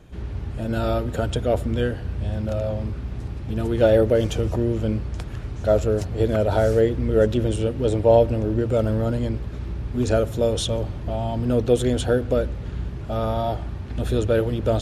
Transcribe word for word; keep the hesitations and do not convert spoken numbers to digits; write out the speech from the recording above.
and uh, we kind of took off from there. And um, you know, we got everybody into a groove, and guys were hitting at a high rate, and we were, our defense was involved, and we were rebounding and running, and we just had a flow. So um, you know, those games hurt, but uh, it feels better when you bounce